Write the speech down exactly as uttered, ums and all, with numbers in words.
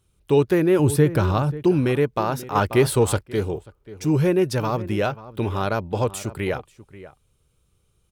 तोते ने उसे कहा, तुम मेरे पास आके सो सकते हो। चूहे ने जवाब दिया, तुम्हारा बहुत शुक्रिया।